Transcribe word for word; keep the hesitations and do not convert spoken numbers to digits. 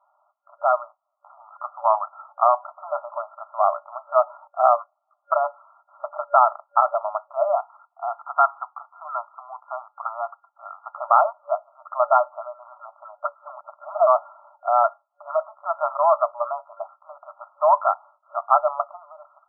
підстави скасували. Причина, з якої скасували, тому що прес-секретар Адама Маккея сказав, що причина, чому цей проєкт закривається і відкладається на невизначений почему терміново, кліматична загроза планеті настільки жорстока, що Адам Маккей вирішив